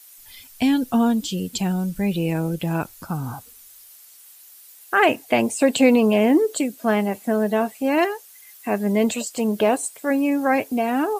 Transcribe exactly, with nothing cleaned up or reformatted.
and on g town radio dot com. Hi, thanks for tuning in to Planet Philadelphia. Have an interesting guest for you right now.